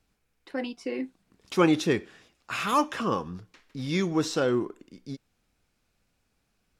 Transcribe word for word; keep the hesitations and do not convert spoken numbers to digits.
twenty-two. twenty-two. How come you were so...